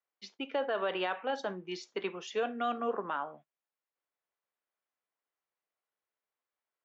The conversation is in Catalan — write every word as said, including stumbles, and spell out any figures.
Estadística de variables amb distribució no normal.